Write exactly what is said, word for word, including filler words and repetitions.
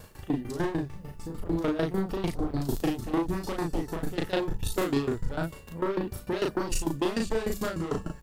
Que doente. Você falou lá que não tem como. trinta e um com quarenta e quatro é cara de pistoleiro, tá? Foi coincidência ou Equador?